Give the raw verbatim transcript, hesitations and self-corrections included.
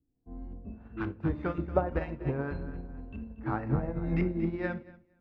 Fisch und zwei Bänke, kein Handy.